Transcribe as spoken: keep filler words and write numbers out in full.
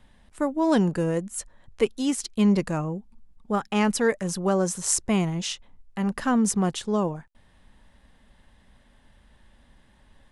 For woolen goods, the East Indigo will answer as well as the Spanish and comes much lower.